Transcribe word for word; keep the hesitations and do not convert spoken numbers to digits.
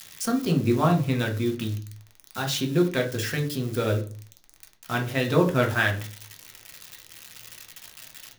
something divine in her beauty, as she looked at the shrinking girl and held out her hand.